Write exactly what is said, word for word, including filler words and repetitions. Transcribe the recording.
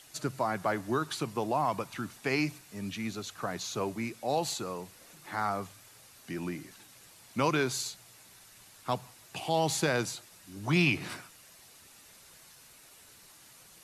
justified by works of the law, but through faith in Jesus Christ. So we also have believed. Notice how Paul says, we.